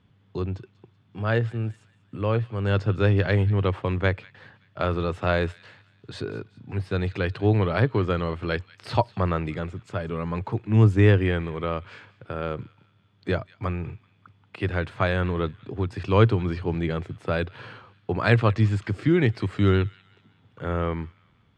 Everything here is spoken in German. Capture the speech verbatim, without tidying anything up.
Und meistens läuft man ja tatsächlich eigentlich nur davon weg. Also das heißt, es, äh, muss ja nicht gleich Drogen oder Alkohol sein, aber vielleicht zockt man dann die ganze Zeit oder man guckt nur Serien oder äh, ja, man geht halt feiern oder holt sich Leute um sich rum die ganze Zeit, um einfach dieses Gefühl nicht zu fühlen, ähm,